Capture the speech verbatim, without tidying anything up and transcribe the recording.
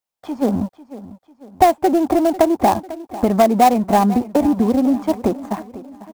Test di incrementalità per validare entrambi e ridurre l'incertezza.